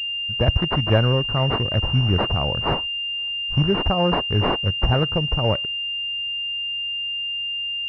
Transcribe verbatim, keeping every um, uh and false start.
Deputy General Counsel at Helios Towers. Helios Towers is a telecom tower